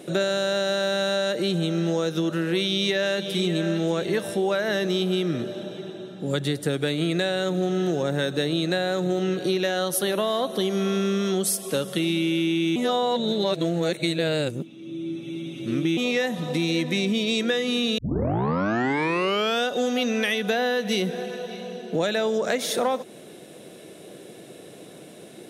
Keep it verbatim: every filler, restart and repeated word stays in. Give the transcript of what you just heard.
آبائهم وذرياتهم وإخوانهم واجتبيناهم وهديناهم إلى صراط مستقيم يا الله وإله يهدي به من يشاء من عباده ولو أشرك